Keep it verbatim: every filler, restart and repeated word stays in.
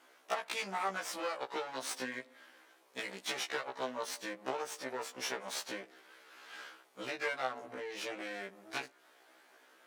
Taky máme svoje okolnosti, někdy těžké okolnosti, bolestivé zkušenosti. Lidé nám ublížili,